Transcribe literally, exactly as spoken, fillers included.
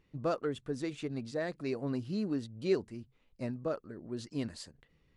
Butler's position exactly, only he was guilty and Butler was innocent.